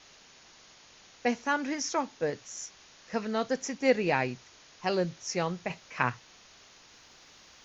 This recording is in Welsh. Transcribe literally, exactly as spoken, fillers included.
Bethan Rhys-Roberts, cyfnod y Tuduriaid, helyntion Beca.